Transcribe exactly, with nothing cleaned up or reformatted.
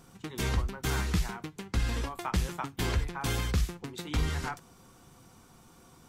คิดถึงทุกคนมากๆเลยครับก็ฝากเนื้อฝากตัวเลยครับผมชินนะครับ